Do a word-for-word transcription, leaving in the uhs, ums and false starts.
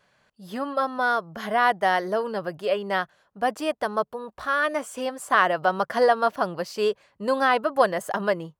ꯌꯨꯝ ꯑꯃ ꯚꯥꯔꯥꯗ ꯂꯧꯅꯕꯒꯤ ꯑꯩꯅ ꯕꯖꯦꯠꯇ ꯃꯄꯨꯡ ꯐꯥꯅ ꯁꯦꯝ ꯁꯥꯔꯕ ꯃꯈꯜ ꯑꯃ ꯐꯪꯕꯁꯤ ꯅꯨꯡꯉꯥꯏꯕ ꯕꯣꯅꯁ ꯑꯃꯅꯤ꯫